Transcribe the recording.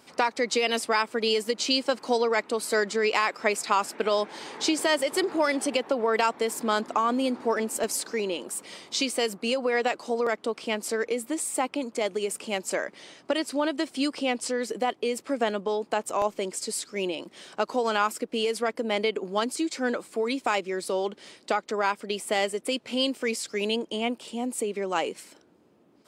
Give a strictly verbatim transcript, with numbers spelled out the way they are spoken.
Doctor Janice Rafferty is the chief of colorectal surgery at Christ Hospital. She says it's important to get the word out this month on the importance of screenings. She says be aware that colorectal cancer is the second deadliest cancer, but it's one of the few cancers that is preventable. That's all thanks to screening. A colonoscopy is recommended once you turn forty-five years old. Doctor Rafferty says it's a pain-free screening and can save your life.